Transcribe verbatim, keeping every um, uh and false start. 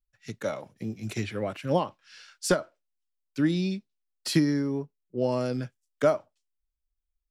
hit go in, in case you're watching along. So three, two, one, go.